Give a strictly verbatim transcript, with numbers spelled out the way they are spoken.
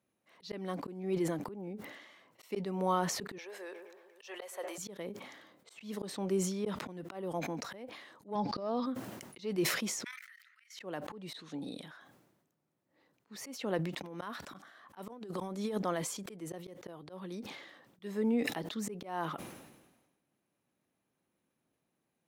J'aime l'inconnu et les inconnus. Fais de moi ce que je veux. Je laisse à désirer. Suivre son désir pour ne pas le rencontrer. Ou encore, j'ai des frissons sur la peau du souvenir. Poussé sur la butte Montmartre, avant de grandir dans la cité des aviateurs d'Orly, devenue à tous égards